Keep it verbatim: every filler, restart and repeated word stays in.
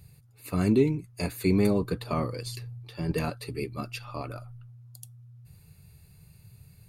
Finding a female guitarist turned out to be much harder.